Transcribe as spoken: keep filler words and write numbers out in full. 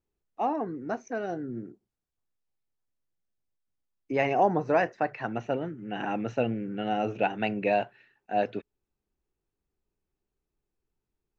اه مثلا، يعني اه مزرعة فاكهة مثلا، آه، مثلا ان انا ازرع مانجا، آه،